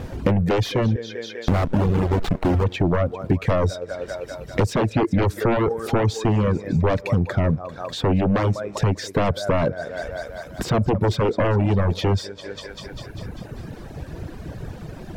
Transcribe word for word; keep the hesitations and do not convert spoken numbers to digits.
envision not being able to do what you want, because it's like you're, you're for, foreseeing what can come. So you might take steps that some people say, oh, you know, just